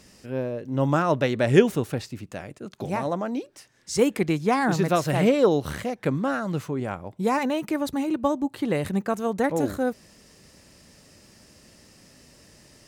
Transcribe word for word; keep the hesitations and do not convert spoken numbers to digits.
Uh, normaal ben je bij heel veel festiviteiten. Dat kon ja. allemaal niet. Zeker dit jaar. Dus het met was vijf... heel gekke maanden voor jou. Ja, in één keer was mijn hele balboekje leeg. En ik had wel dertig... Oh. Uh...